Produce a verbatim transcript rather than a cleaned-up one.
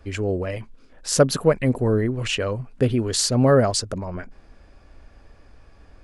usual way. Subsequent inquiry will show that he was somewhere else at the moment.